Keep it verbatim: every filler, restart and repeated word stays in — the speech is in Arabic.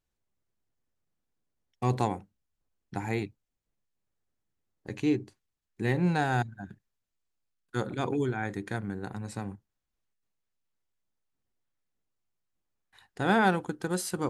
اه طبعا، ده حقيقي. اكيد. لان لا، قول عادي، كمل، لا انا سامع. تمام، انا كنت بس